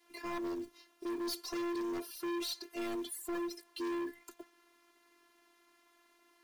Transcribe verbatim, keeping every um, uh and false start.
common, it was played in the first and fourth gear.